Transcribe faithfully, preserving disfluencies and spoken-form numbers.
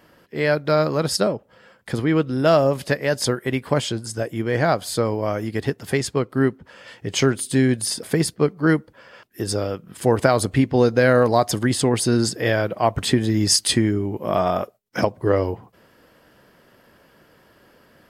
and uh, let us know, because we would love to answer any questions that you may have. So uh, you could hit the Facebook group. Insurance Dudes Facebook group is uh, four thousand people in there, lots of resources and opportunities to uh, help grow.